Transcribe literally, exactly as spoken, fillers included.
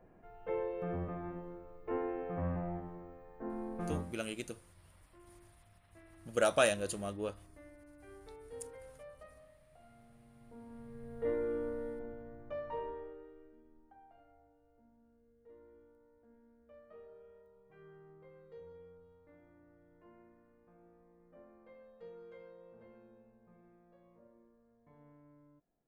Tuh bilang kayak gitu. Beberapa ya, nggak cuma gue.